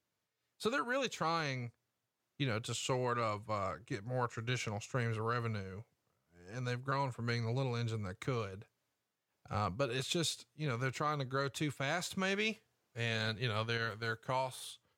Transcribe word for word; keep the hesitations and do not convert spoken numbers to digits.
So they're really trying, you know, to sort of, uh, get more traditional streams of revenue, and they've grown from being the little engine that could. Uh, but it's just, you know, they're trying to grow too fast maybe. And, you know, their, their costs